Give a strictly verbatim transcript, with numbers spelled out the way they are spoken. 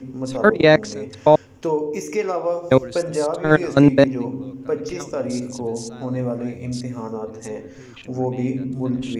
मसालों में। तो इसके अलावा पंजाब यूनिवर्सिटी की जो पच्चीस तारीख को होने वाले इम्तिहानात हैं वो भी मुलतवी